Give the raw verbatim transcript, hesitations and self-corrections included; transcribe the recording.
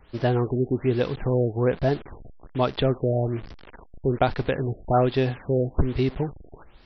And then I'm going to give you a little tour of Warwick Bent. Might jog um, bring back a bit of nostalgia for some people.